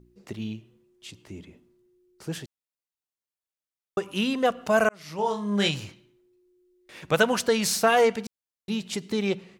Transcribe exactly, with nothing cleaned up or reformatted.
три, четыре. Слышите? Имя пораженный. Потому что Исайя пятьдесят три, четыре